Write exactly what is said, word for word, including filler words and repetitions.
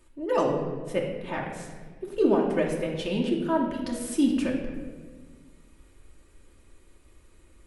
"No," said Harris. "If you want rest and change, you can't beat a sea trip."